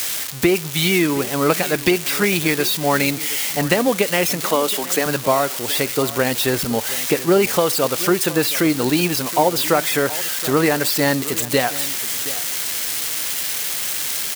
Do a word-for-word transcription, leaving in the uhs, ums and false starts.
big view, and we're looking at the big tree here this morning, and then we'll get nice and close. We'll examine the bark, we'll shake those branches, and we'll get really close to all the fruits of this tree and the leaves and all the structure to really understand its depth.